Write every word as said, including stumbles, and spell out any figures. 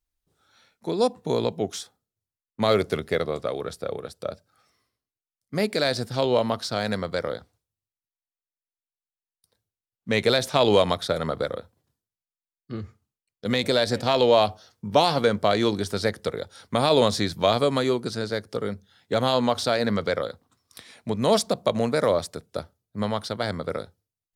Kun loppujen lopuksi, mä oon yrittänyt kertoa tätä uudestaan ja uudestaan, että meikäläiset haluaa maksaa enemmän veroja. Meikäläiset haluaa maksaa enemmän veroja. Hmm. Ja meikäläiset haluaa vahvempaa julkista sektoria. Mä haluan siis vahvemman julkisen sektorin ja mä haluan maksaa enemmän veroja. Mutta nostappa mun veroastetta, niin mä maksan vähemmän veroja.